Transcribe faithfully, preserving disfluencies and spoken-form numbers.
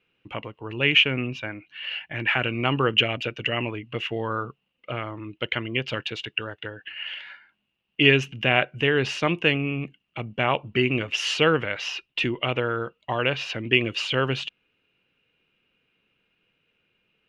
public relations, and and had a number of jobs at the Drama League before um, becoming its artistic director, is that there is something about being of service to other artists and being of service